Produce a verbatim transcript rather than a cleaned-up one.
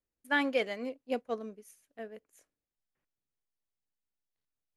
Bizden geleni yapalım biz. Evet.